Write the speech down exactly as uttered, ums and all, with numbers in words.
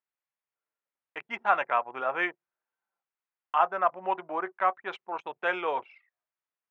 Εκεί θα είναι κάπου. Δηλαδή, άντε να πούμε ότι μπορεί κάποιες προς το τέλος